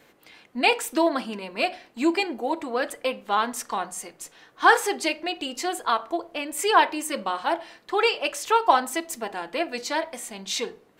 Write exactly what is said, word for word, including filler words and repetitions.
Next दो महीने में you can go towards advance concepts. Her subject में टीचर्स आपको एनसीईआरटी से बाहर थोड़े एक्स्ट्रा कॉन्सेप्ट्स बताते हैं विच आर एसेंशियल।